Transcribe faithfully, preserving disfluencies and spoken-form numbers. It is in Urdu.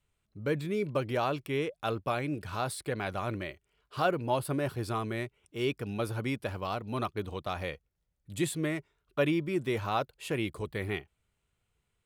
بڈنی بگیال کے الپائن گھاس کے میدان میں ہر موسم خزاں میں ایک مذہبی تہوار منعقد ہوتا ہے جس میں قریبی دیہات شریک ہوتے ہیں۔